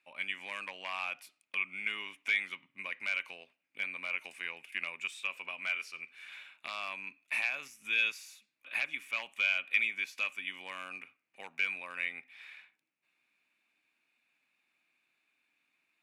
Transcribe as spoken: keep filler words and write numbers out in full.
and you've learned a lot of new things like medical in the medical field, you know, just stuff about medicine. Um, has this, have you felt that any of this stuff that you've learned or been learning